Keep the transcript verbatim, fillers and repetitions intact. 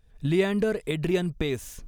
Leander Adrian Paes